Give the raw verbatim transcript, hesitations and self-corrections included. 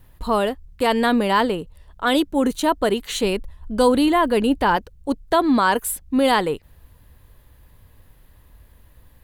फळ त्यांना मिळाले आणि पुढच्या परीक्षेत गौरीला गणितात उत्तम मार्क्स मिळाले.